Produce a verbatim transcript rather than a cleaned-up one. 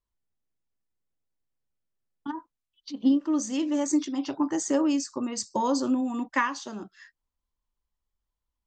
Ah, inclusive, recentemente aconteceu isso com meu esposo no no caixa,